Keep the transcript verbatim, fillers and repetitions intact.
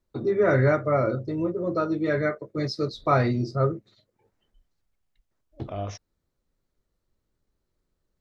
De viajar para, eu tenho muita vontade de viajar para conhecer outros países, sabe? Ah,